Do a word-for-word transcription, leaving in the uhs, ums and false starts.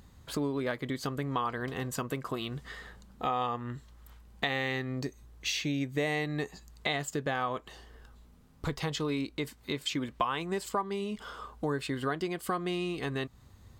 absolutely I could do something modern and something clean. Um, and she then asked about potentially if, if she was buying this from me or if she was renting it from me. And then